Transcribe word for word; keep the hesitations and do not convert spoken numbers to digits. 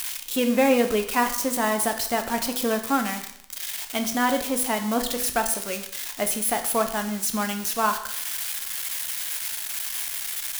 He invariably cast his eyes up to that particular corner, and nodded his head most expressively as he set forth on his morning's walk.